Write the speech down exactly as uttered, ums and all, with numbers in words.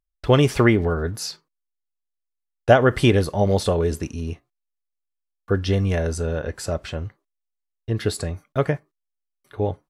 twenty-three words. That repeat is almost always the E. Virginia is an exception. Interesting. Okay, cool.